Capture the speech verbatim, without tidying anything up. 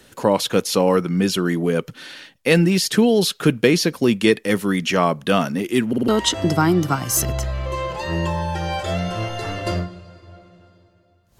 crosscut saw or the misery whip. And these tools could basically get every job done. It, it dvaindvajset